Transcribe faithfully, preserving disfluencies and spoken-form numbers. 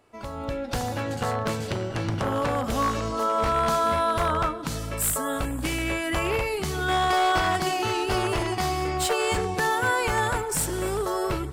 Sendiri lagi cinta yang sudah